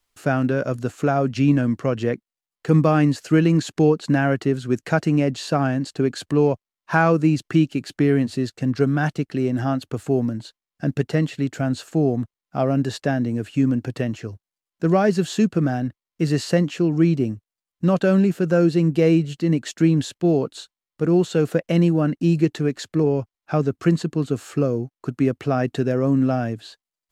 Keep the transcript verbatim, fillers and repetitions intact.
founder of the Flow Genome Project, combines thrilling sports narratives with cutting-edge science to explore how these peak experiences can dramatically enhance performance and potentially transform our understanding of human potential. The Rise of Superman is essential reading, not only for those engaged in extreme sports, but also for anyone eager to explore how the principles of flow could be applied to their own lives.